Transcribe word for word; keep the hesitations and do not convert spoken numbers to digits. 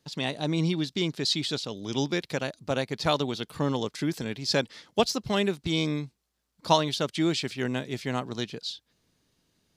asked me, I, I mean, he was being facetious a little bit, could I, but I could tell there was a kernel of truth in it. He said, what's the point of being calling yourself Jewish if you're not, if you're not religious?